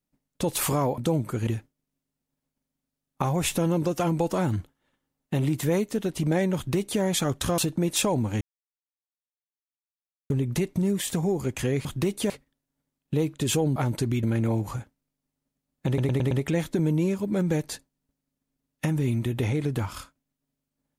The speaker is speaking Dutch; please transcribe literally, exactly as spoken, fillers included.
tot vrouw donkerde. Ahoshta nam dat aanbod aan en liet weten dat hij mij nog dit jaar zou trouwen als het midzomer is. Toen ik dit nieuws te horen kreeg, nog dit jaar, leek de zon aan te bieden mijn ogen. En ik, en ik legde me neer op mijn bed en weende de hele dag.